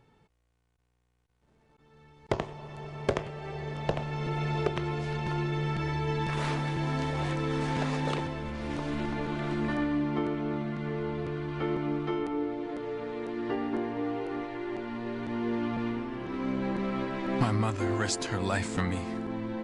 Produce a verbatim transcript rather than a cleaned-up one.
My mother risked her life for me.